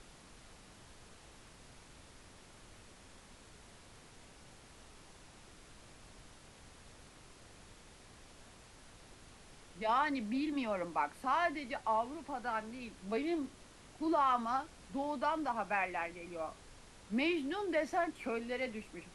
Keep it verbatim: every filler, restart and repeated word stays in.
Yani bilmiyorum bak. Sadece Avrupa'dan değil. Benim kulağıma doğudan da haberler geliyor. Mecnun desen çöllere düşmüş.